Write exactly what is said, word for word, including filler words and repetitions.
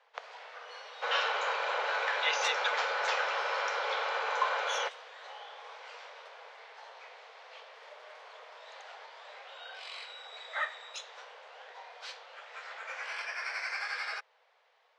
Et c'est tout.